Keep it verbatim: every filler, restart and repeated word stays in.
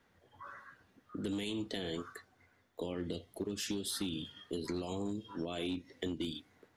The main tank, called the Kuroshio-C, is long, wide and deep.